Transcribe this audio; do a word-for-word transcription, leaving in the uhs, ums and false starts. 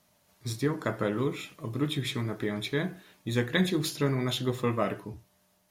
"Zdjął kapelusz, obrócił się na pięcie i zakręcił w stronę naszego folwarku."